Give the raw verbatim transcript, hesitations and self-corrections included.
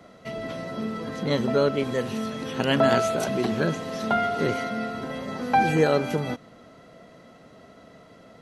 مقداری در حرم هست ابوالفضل زیارت